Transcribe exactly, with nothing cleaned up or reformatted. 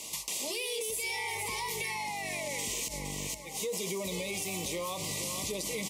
We stand under! The kids are doing an amazing job. Just